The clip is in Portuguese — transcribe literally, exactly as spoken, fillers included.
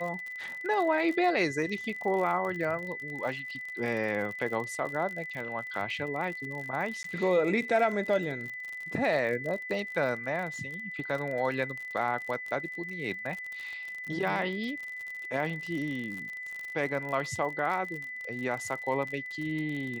Não, aí beleza, ele ficou lá olhando, o- a gente é, pegar o salgado, né, que era uma caixa lá e tudo mais. Ficou literalmente olhando. É, né, tentando, né, assim, ficando olhando a quantidade por dinheiro, né. E Uhum. aí, é, a gente pegando lá os salgados e a sacola meio que